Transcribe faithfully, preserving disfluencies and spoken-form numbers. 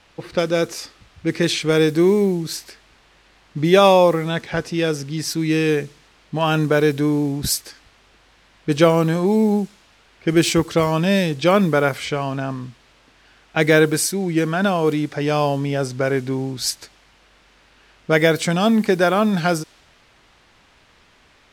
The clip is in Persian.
افتدت به کشور دوست، بیار نکهتی از گیسوی معنبر دوست. به جان او که به شکرانه جان برافشانم، اگر به سوی من آری پیامی از بر دوست. وگر چنان که در آن حضرت